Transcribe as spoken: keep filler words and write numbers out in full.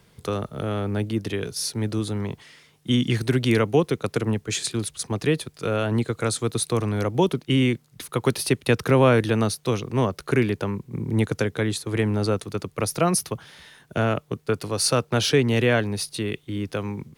э, на Гидре с медузами, и их другие работы, которые мне посчастливилось посмотреть, вот, э, они как раз в эту сторону и работают, и в какой-то степени открывают для нас тоже, ну, открыли там некоторое количество времени назад вот это пространство, э, вот этого соотношения реальности и там